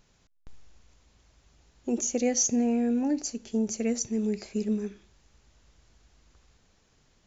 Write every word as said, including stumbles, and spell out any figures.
интересные мультики интересные мультфильмы